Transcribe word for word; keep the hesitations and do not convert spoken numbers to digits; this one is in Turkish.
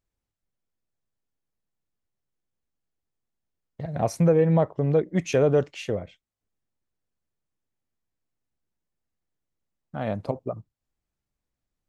Yani aslında benim aklımda üç ya da dört kişi var. Ha, yani toplam.